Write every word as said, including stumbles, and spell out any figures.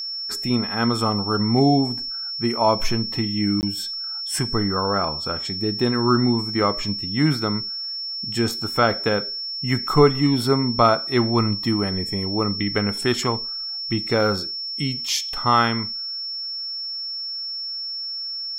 sixteen, Amazon removed the option to use super U R Ls. Actually, they didn't remove the option to use them, just the fact that you could use them, but it wouldn't do anything. It wouldn't be beneficial because each time